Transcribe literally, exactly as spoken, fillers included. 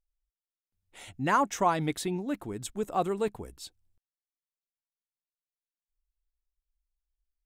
Now try mixing liquids with other liquids.